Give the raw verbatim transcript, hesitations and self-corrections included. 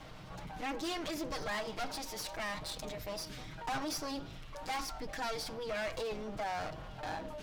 Our game is a bit laggy. That's just a scratch interface. Obviously, that's because we are in the uh,